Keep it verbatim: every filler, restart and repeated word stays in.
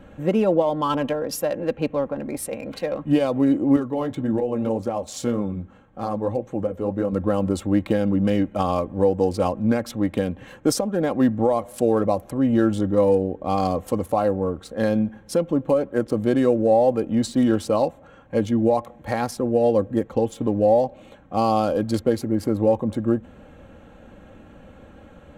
video wall monitors that, that people are going to be seeing too. Yeah, we, we're going to be rolling those out soon. Uh, we're hopeful that they'll be on the ground this weekend. We may uh, roll those out next weekend. There's something that we brought forward about three years ago uh, for the fireworks. And simply put, it's a video wall that you see yourself as you walk past the wall or get close to the wall. Uh, it just basically says, "Welcome to Greek."